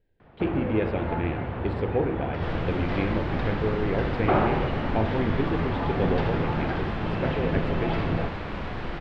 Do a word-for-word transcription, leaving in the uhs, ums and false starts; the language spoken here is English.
K P B S On Demand is supported by the Museum of Contemporary Art San Diego, offering visitors to the local and campus special exhibitions.